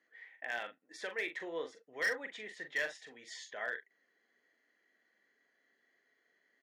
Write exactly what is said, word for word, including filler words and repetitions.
Um, so many tools. Where would you suggest we start?